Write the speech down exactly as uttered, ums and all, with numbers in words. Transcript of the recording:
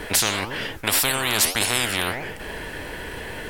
some nefarious behavior